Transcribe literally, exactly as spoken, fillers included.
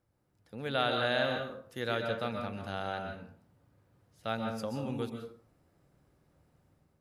ถึงเวลาแล้วที่เราจะต้องทำทานสั่งสมบุญกุศล